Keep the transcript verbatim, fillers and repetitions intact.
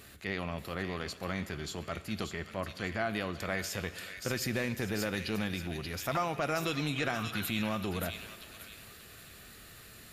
che è un autorevole esponente del suo partito che è Forza Italia, oltre a essere presidente della regione Liguria. Stavamo parlando di migranti fino ad ora.